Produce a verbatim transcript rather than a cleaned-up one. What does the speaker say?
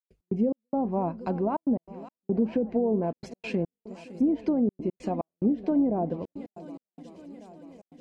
Гудела голова, а главное, в душе полное опустошение. Ничто не интересовало, ничто не радовало.